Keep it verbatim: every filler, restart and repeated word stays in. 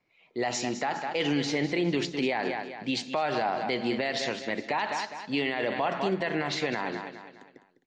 La ciutat és un centre industrial, disposa de diversos mercats i un aeroport internacional.